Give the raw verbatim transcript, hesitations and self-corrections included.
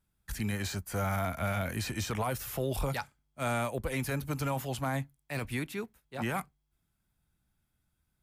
is het uh, uh, is, is het live te volgen. Ja. Uh, op honderdtwintig punt n l volgens mij. En op YouTube. Ja. ja.